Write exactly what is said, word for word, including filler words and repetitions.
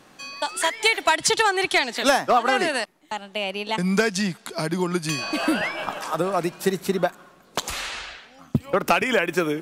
സത്യമായിട്ട് പഠിച്ചിട്ട് വന്നിരിക്കുകയാണ്. എന്താ ജി അടി കൊള്ളു ജി? അത് അത് ഇച്ചിരി ഇച്ചിരി തടിയിൽ അടിച്ചത്.